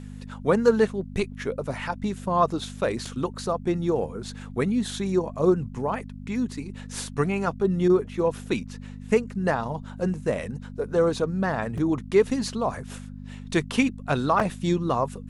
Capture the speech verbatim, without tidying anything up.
When the little picture of a happy father's face looks up in yours, when you see your own bright beauty springing up anew at your feet, think now and then that there is a man who would give his life to keep a life you love